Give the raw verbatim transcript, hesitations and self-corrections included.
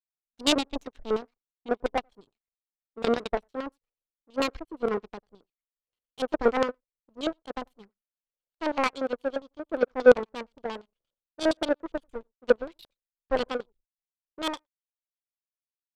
Rien n'était surprenant, ne peut pas finir. Le mot de patience vient précisément de patience. Et cependant, Dieu est patient. Celle-là une de ces vérités que nous croyons dans Saint Cybrane, et que nous professons de bouche pour les connaître. Mais